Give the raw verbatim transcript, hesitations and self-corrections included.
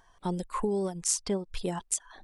on the cool and still piazza.